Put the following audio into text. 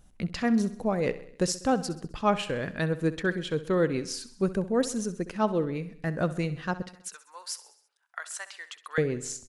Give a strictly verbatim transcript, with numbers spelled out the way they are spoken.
In times of quiet, the studs of the Pasha and of the Turkish authorities, with the horses of the cavalry and of the inhabitants of Mosul, are sent here to graze.